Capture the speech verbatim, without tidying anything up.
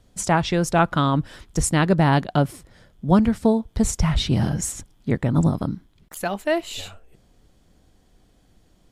pistachios dot com to snag a bag of wonderful pistachios. You're going to love them. Selfish? Yeah.